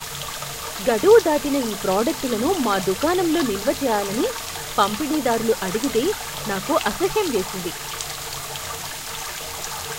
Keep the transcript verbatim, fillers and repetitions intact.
గడువు దాటిన ఈ ప్రోడక్టులను మా దుకాణంలో నిల్వ చేయాలని పంపిణీదారులు అడిగితే నాకు అసహ్యం వేసింది.